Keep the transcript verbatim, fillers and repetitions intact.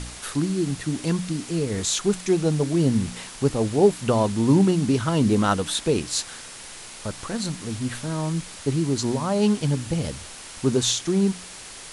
fleeing through empty air, swifter than the wind, with a wolf dog looming behind him out of space. But presently he found that he was lying in a bed with a stream